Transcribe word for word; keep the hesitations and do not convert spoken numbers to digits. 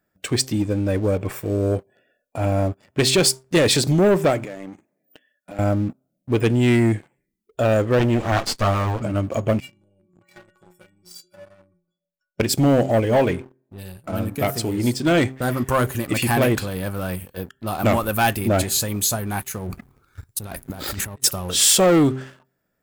twisty than they were before. Um, but it's just yeah, it's just more of that game um, with a new, uh, very new art style and a, a bunch of mechanical things. Um, but it's more Ollie Ollie. Yeah, I mean, um, that's all you need to know. They haven't broken it mechanically, have they? It, like, and no, what they've added no. just seems so natural to that, that control style. So